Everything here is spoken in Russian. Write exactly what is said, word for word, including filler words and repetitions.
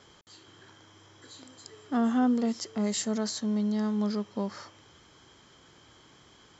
ага блядь а еще раз у меня мужиков